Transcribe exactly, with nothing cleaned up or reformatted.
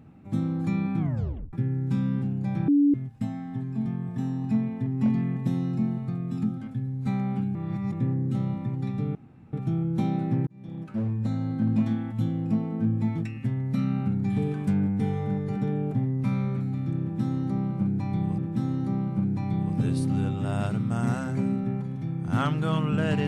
I'm gonna let it